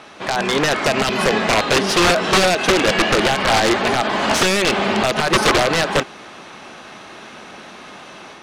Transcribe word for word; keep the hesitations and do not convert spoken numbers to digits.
การนี้เนี่ยจะนำส่งต่อไปเชื่อเพื่อช่วยเหลือผู้ป่วยยากไร้นะครับซึ่งท้ายที่สุดแล้วเนี่ย